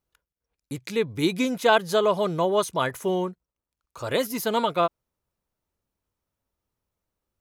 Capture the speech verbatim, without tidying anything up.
इतले बेगीन चार्ज जालो हो नवो स्मार्टफोन? खरेंच दिसना म्हाका!